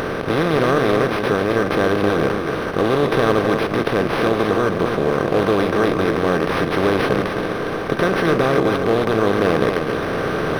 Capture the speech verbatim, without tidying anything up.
The Union Army Register and entered Chattanooga, a little town of which Dick had seldom heard before, although he greatly admired its situation. The country about it was bold and romantic.